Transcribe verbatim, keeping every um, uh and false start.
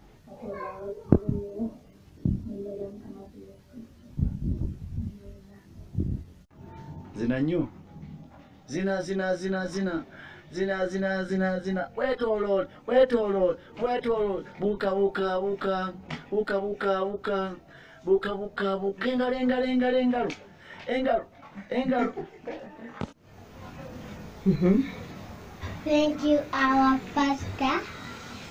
Zina nyo. Zina, zina, zina, zina. Zina, zina, zina, zina. Wait, oh Lord. Wait, oh Lord. Wait, oh Lord. Buka, buka, buka. Buka, buka, buka. Buka, buka, buka. Engalo, engalo, engalo, engalo. Engalo, engalo. Mm-hmm. Thank you, our pastor.